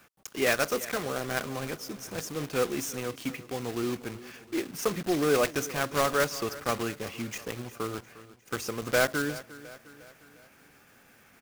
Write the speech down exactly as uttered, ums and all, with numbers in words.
Yeah, that's, that's kind of where I'm at, and like it's it's nice of them to at least, you know, keep people in the loop, and it, some people really like this kind of progress, so it's probably like a huge thing for for some of the backers.